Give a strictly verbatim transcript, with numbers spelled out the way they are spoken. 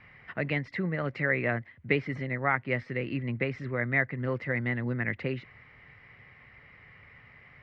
against two military uh, bases in Iraq yesterday evening, bases where American military men and women are stationed.